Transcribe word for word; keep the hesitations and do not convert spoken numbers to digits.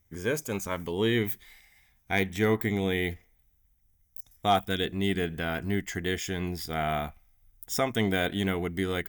existence. I believe I jokingly thought that it needed uh, new traditions, uh, something that, you know, would be like